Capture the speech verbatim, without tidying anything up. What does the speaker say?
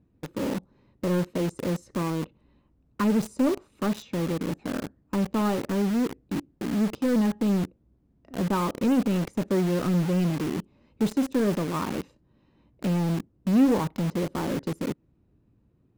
but her face is scarred. I was so frustrated with her. I thought, are you, you care nothing about anything except for your own vanity. Your sister is alive, and you walked into the fire to save her.